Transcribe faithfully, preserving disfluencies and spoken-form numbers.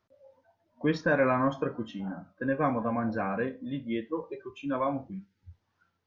Questa era la nostra cucina, tenevamo da mangiare lì dietro e cucinavamo qui.